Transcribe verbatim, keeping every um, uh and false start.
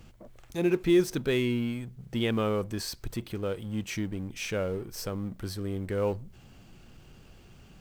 And it appears to be the M O of this particular YouTubing show. Some Brazilian girl